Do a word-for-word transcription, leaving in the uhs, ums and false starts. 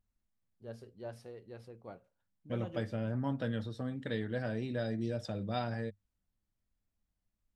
Ya sé, ya sé, ya sé cuál. Pero Bueno, los yo, paisajes montañosos son increíbles ahí, la vida salvaje.